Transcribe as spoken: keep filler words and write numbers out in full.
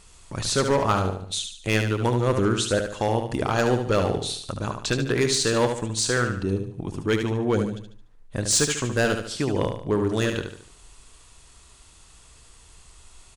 by several islands, and among others that called the Isle of Bells, about ten days' sail from Serendib with a regular wind, and six from that of Kela, where we landed.